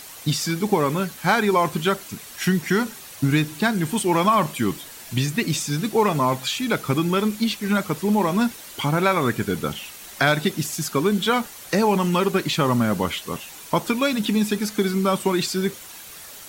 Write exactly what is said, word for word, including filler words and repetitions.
işsizlik oranı her yıl artacaktı. Çünkü üretken nüfus oranı artıyordu. Bizde işsizlik oranı artışıyla kadınların iş gücüne katılım oranı paralel hareket eder. Erkek işsiz kalınca ev hanımları da iş aramaya başlar. Hatırlayın iki bin sekiz krizinden sonra işsizlik